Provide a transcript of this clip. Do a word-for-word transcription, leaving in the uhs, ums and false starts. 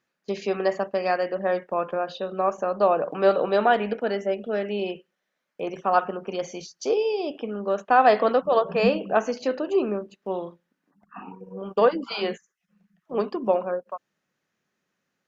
de filme nessa pegada aí do Harry Potter. Eu acho, nossa, eu adoro. O meu, o meu marido, por exemplo, ele, ele falava que não queria assistir, que não gostava. Aí quando eu coloquei, assistiu tudinho, tipo, em dois dias. Muito bom, Harry Potter.